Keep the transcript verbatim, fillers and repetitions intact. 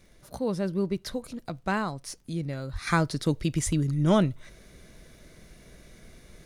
Of course, as we'll be talking about, you know, how to talk P P C with none